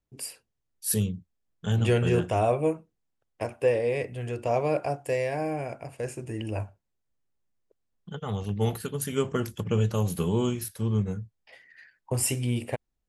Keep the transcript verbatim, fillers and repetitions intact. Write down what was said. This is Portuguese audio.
Sim. Ah, De não, onde pois eu é. tava até, de onde eu tava até a, a festa dele lá. Ah, não, mas o bom é que você conseguiu apro- aproveitar os dois, tudo, né? Consegui,